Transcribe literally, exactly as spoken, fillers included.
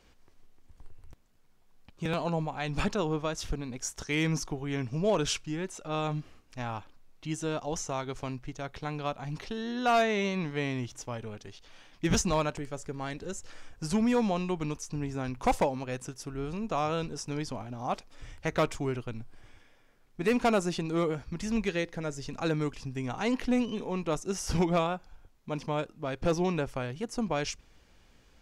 Hier dann auch nochmal ein weiterer Beweis für den extrem skurrilen Humor des Spiels. Ähm, ja, diese Aussage von Peter klang gerade ein klein wenig zweideutig. Wir wissen aber natürlich, was gemeint ist. Sumio Mondo benutzt nämlich seinen Koffer, um Rätsel zu lösen. Darin ist nämlich so eine Art Hacker-Tool drin. Mit dem kann er sich in, mit diesem Gerät kann er sich in alle möglichen Dinge einklinken und das ist sogar manchmal bei Personen der Fall. Hier zum Beispiel